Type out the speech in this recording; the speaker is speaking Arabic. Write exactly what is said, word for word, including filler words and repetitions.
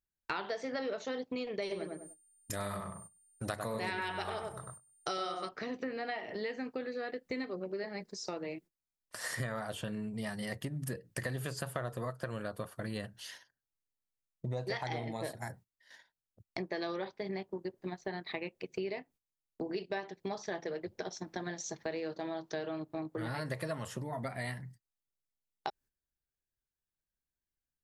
عرض تأسيس ده بيبقى في شهر اتنين دايما. اه، ده قوي ده جدا. بقى اه فكرت ان انا لازم كل شهر اتنين ابقى موجودة هناك في السعودية. عشان يعني اكيد تكاليف السفر هتبقى اكتر من اللي هتوفريها دلوقتي لا حاجه من انت مصر عادي. انت لو رحت هناك وجبت مثلا حاجات كتيرة وجيت بعت في مصر هتبقى جبت اصلا تمن السفرية وتمن الطيران وتمن كل اه، حاجة. ده كده مشروع بقى يعني.